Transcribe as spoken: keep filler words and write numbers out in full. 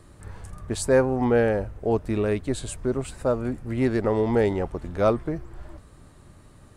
Πιστεύουμε ότι η Λαϊκή Συσπήρωση θα βγει δυναμωμένη από την κάλπη.